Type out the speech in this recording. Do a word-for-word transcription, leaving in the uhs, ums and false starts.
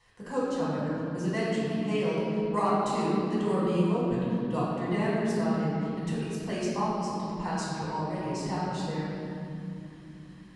The coach, however, was eventually hailed, brought to, the door being opened, Doctor Danvers got in and took his place opposite to the passenger already established there.